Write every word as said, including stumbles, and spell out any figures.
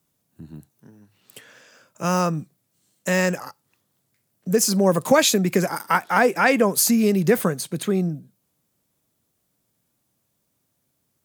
Mm-hmm. Mm. Um, and I, this is more of a question because I, I, I don't see any difference between